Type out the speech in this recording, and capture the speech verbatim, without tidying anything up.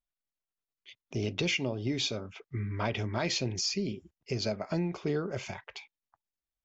The additional use of mitomycin C is of unclear effect.